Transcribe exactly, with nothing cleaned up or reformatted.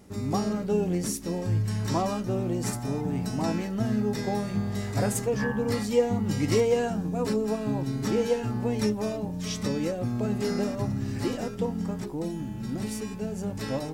Молодой листой, молодой листой, маминой рукой расскажу друзьям, где я побывал, где я воевал, что я повидал, и о том, как он навсегда запал.